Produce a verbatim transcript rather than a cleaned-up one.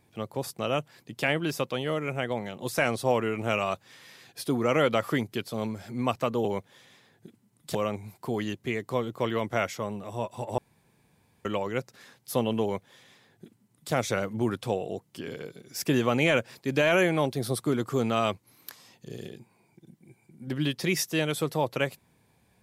för kostnader. Det kan ju bli så att de gör det den här gången. Och sen så har du den här stora röda skynket som Matador, våran K J P, Carl-Johan Persson, har, har lagret som de då kanske borde ta och eh, skriva ner. Det där är ju någonting som skulle kunna... Eh, det blir trist i en resultaträkning.